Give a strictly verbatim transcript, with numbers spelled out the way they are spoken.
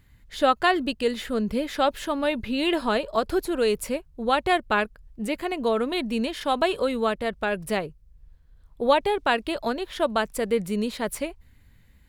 সকাল বিকেল সন্ধ্যে সবসময় ভিড় হয় অথচ রয়েছে ওয়াটার পার্ক যেখানে গরমের দিনে সবাই ওই ওয়াটার পার্ক যায়। ওয়াটার পার্কে অনেক সব বাচ্চাদের জিনিস আছে।